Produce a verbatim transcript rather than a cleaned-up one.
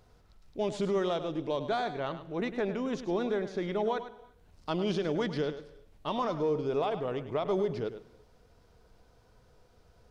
wants to do a reliability block diagram, what he can do is go in there and say, you know what, I'm using a widget, I'm going to go to the library, grab a widget,